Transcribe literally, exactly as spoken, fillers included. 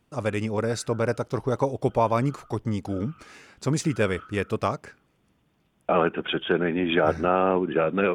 A vedení O D S to bere tak trochu jako okopávání k kotníků. Co myslíte vy? Je to tak? Ale to přece není žádná, žádné